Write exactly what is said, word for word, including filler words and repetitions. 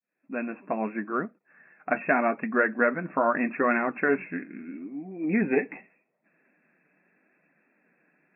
the Nostalgia Group. A shout out to Greg Revin for our intro and outro sh- music.